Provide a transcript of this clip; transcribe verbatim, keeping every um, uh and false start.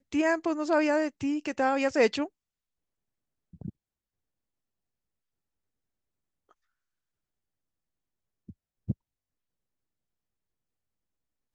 Tiempos, no sabía de ti, ¿qué te habías hecho?